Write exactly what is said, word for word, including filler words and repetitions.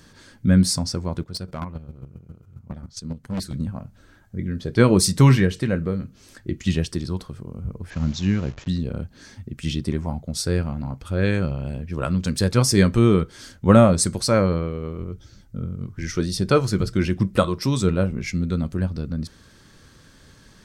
même sans savoir de quoi ça parle. Euh, voilà, c'est mon premier souvenir euh, avec Dream Theater. Aussitôt, j'ai acheté l'album, et puis j'ai acheté les autres au, au fur et à mesure, et puis, euh, et puis j'ai été les voir en concert un an après. Euh, et puis voilà, donc Dream Theater, c'est un peu... Euh, voilà, c'est pour ça euh, euh, que j'ai choisi cette œuvre, c'est parce que j'écoute plein d'autres choses. Là, je me donne un peu l'air d'un...